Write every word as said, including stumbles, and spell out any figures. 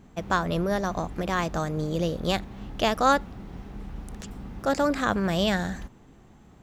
เปล่าในเมื่อเราออกไม่ได้ตอนนี้อะไรอย่างเงี้ยแกก็ก็ต้องทำไหมอ่ะ